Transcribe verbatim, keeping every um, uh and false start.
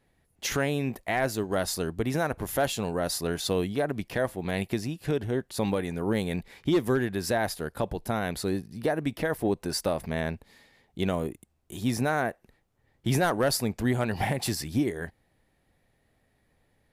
trained as a wrestler, but he's not a professional wrestler, so you got to be careful, man, because he could hurt somebody in the ring, and he averted disaster a couple times, so you got to be careful with this stuff, man. You know, he's not he's not wrestling three hundred matches a year.